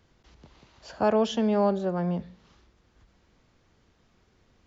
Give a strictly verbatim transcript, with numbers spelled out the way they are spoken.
с хорошими отзывами